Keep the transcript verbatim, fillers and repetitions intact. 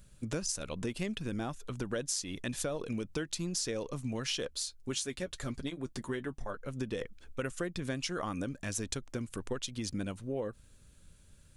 Thus settled, they came to the mouth of the Red Sea, and fell in with thirteen sail of more ships, which they kept company with the greater part of the day, but afraid to venture on them, as they took them for Portuguese men of war.